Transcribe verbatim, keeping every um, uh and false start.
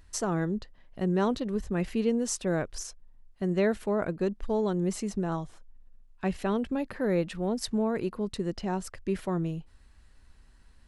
armed, and mounted with my feet in the stirrups, and therefore a good pull on Missy's mouth, I found my courage once more equal to the task before me.